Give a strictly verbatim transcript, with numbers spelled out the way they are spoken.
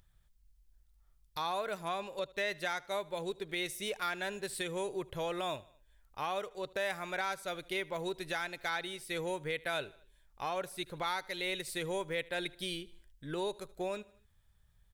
आओर हम ओतय जा कऽ बहुत बेसी आनन्द सेहो उठओलहुँ आओर ओतय हमरासभकेँ बहुत जानकारी सेहो भेटल आओर सिखबाक लेल सेहो भेटल कि लोक कोन